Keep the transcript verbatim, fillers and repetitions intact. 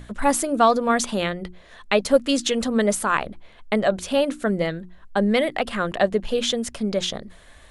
Pressing Valdemar's hand, I took these gentlemen aside, and obtained from them a minute account of the patient's condition.